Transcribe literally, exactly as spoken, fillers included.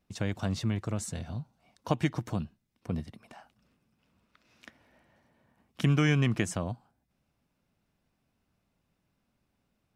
저의 관심을 끌었어요. 커피 쿠폰 보내드립니다. 김도윤님께서